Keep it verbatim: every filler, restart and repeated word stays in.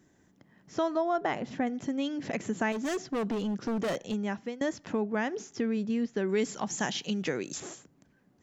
So lower back strengthening exercises will be included in their fitness programs to reduce the risk of such injuries.